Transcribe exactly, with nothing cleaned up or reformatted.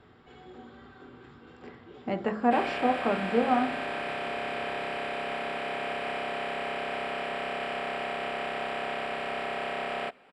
Это хорошо, как дела?